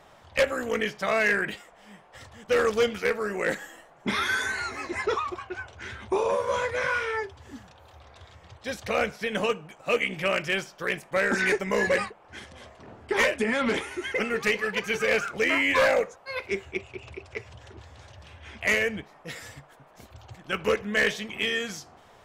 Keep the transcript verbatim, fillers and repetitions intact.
Everyone is tired. There are limbs everywhere. Oh my god! Just constant hug hugging contest transpiring at the moment. God and damn it! Undertaker gets his ass laid out. And the button mashing is